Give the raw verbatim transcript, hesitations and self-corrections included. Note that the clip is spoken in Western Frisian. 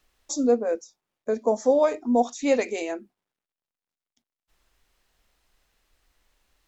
wurd. It konvooi mocht fierder gean.